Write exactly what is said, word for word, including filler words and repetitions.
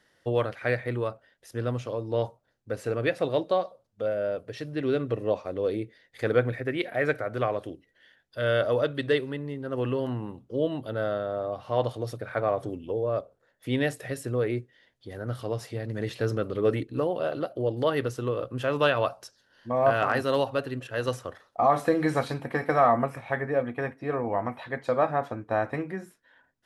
بادوّر الحاجة حلوة، بسم الله ما شاء الله، بس لمّا بيحصل غلطة ب باشِد الودان بالراحة، اللي هو إيه، خلِّ بالك من الحتّة دي، عايزك تعدّلها على طول. آآ أوقات بيتضايقوا منّي إن أنا باقول لهم قوم أنا هاقعد أخلّص لك الحاجة على طول، اللي هو في ناس تحس اللي هو إيه، يعني أنا خلاص يعني ما ليش لازمة للدرجة دي، اللي هو لأ والله بس اللي هو مش عايز أضيّع وقت، آه آآ عايز فاهمك. أروّح بدري مش عايز أسهر. عاوز تنجز عشان أنت كده، كده عملت الحاجة دي قبل كده كتير وعملت حاجات شبهها، فأنت هتنجز،